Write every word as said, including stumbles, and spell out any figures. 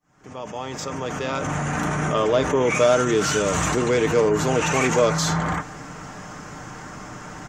About buying something like that, uh, LiPo battery is a good way to go. It was only twenty bucks.